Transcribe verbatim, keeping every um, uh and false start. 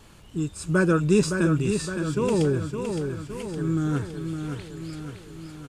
It's better this than this. So, um,